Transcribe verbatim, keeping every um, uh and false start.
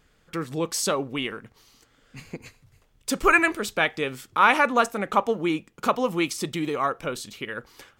looks so weird. To put it in perspective, I had less than a couple week, a couple of weeks to do the art posted here.